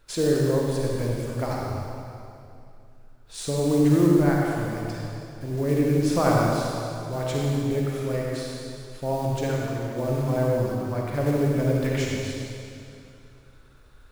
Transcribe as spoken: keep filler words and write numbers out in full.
Certain ropes had been forgotten. So we drew back from it and waited in silence, watching the big flakes fall gently one by one like heavenly benedictions.